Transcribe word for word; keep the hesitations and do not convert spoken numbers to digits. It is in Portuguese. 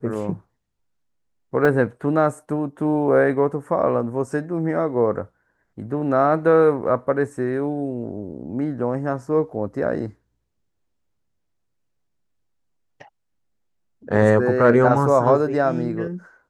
Pro... Por exemplo, tu, nas, tu, tu é igual eu tô falando, você dormiu agora. E do nada apareceu milhões na sua conta. E aí? É, eu Você, compraria na uma sua roda de amigos, mansãozinha.